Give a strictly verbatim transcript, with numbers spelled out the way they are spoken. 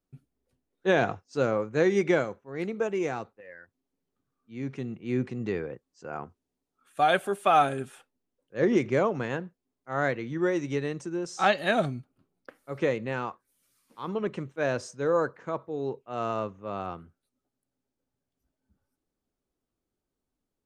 Yeah, so there you go. For anybody out there, you can you can do it. So five for five. There you go, man. All right, are you ready to get into this? I am. Okay, now I'm going to confess there are a couple of um,